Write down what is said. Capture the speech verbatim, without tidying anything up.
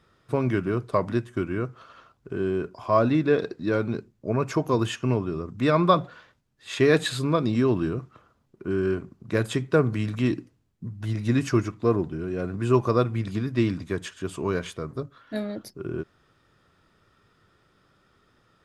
telefon görüyor, tablet görüyor. Ee, haliyle yani ona çok alışkın oluyorlar. Bir yandan şey açısından iyi oluyor. Ee, gerçekten bilgi bilgili çocuklar oluyor. Yani biz o kadar bilgili değildik açıkçası o yaşlarda. Evet. Ee,